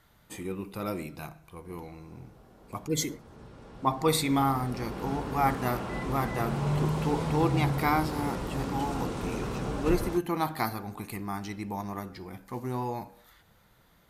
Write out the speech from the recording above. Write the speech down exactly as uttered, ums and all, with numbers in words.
Consiglio tutta la vita, proprio un- Ma poi si, ma poi si mangia, oh, guarda, guarda, tu, tu- torni a casa, cioè, oh oddio, cioè, non vorresti più tornare a casa con quel che mangi di buono laggiù, è proprio...